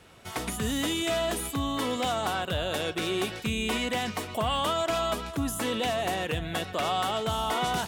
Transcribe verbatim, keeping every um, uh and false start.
Süye suları biktiren, qarab күзләрем тала.